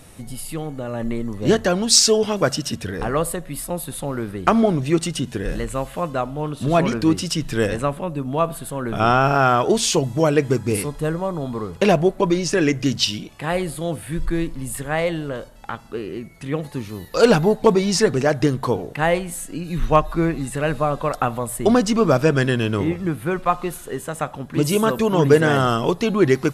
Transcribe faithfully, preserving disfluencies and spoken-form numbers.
dans l'année nouvelle. Alors ces puissants se sont levés. Les enfants d'Ammon se sont levés. Les enfants de Moab se sont levés. Ah, ils sont tellement nombreux. Car ils ont vu que l'Israël triomphe toujours. Car ils voient que Israël va encore avancer. Ils ne veulent pas que ça s'accomplisse.